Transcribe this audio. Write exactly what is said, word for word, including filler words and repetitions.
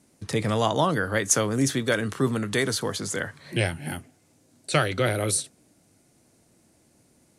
taken a lot longer, right? So at least we've got improvement of data sources there. Yeah, yeah. Sorry, go ahead. I was...